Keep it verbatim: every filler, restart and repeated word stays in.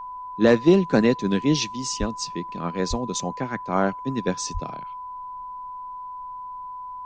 La ville connaît une riche vie scientifique en raison de son caractère universitaire.